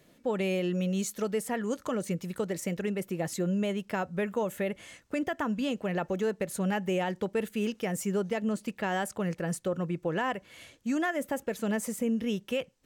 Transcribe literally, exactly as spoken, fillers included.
por el ministro de Salud con los científicos del Centro de Investigación Médica Berghofer, cuenta también con el apoyo de personas de alto perfil que han sido diagnosticadas con el trastorno bipolar. Y una de estas personas es Enrique,